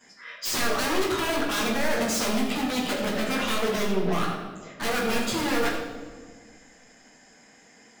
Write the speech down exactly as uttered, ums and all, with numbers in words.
So I'm going to call an auditor and say you can make it whatever holiday you want. I would like to know